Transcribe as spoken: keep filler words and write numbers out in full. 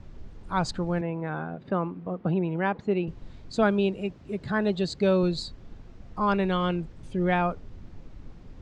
Oscar-winning uh, film, Bohemian Rhapsody. So I mean, it, it kind of just goes on and on throughout